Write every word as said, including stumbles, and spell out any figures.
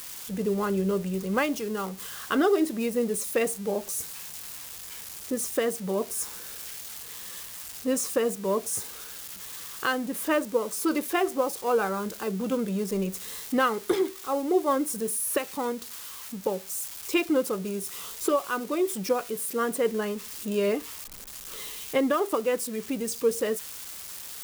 to be the one you'll not be using. Mind you, now I'm not going to be using this first box, this first box, this first box, and the first box. So the first box all around, I wouldn't be using it. Now I will move on to the second box. Take note of this. So I'm going to draw a slanted line here, and don't forget to repeat this process